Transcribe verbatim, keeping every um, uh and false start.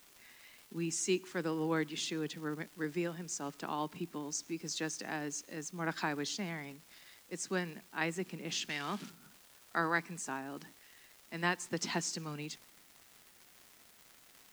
We seek for the Lord Yeshua to re- reveal himself to all peoples, because just as, as Mordechai was sharing, it's when Isaac and Ishmael are reconciled, and that's the testimony to